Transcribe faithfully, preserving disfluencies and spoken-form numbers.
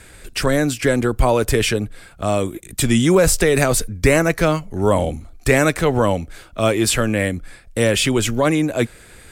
transgender politician uh, to the U S State House, Danica Roem. Danica Roem uh, is her name. Uh, she was running a